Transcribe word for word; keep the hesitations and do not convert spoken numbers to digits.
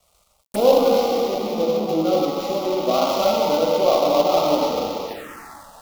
સો વર્ષથી વધુ જૂના વૃક્ષોને વારસાની દરજ્જો આપવામાં આવે છે.